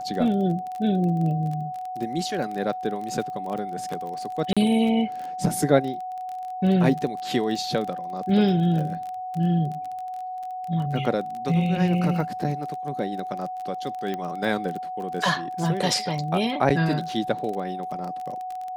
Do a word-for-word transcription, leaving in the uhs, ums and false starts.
違う、うんうんうんうん、でミシュラン狙ってるお店とかもあるんですけど、そこはちょっとさすがに相手も気負いしちゃうだろうなと思って、うんうんうん、だからどのぐらいの価格帯のところがいいのかなとはちょっと今悩んでるところですし、まあ、そういうの確かにね、相手に聞いた方がいいのかなとか